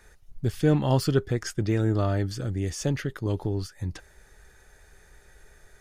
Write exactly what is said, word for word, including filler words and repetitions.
The film also depicts the daily lives of the eccentric locals and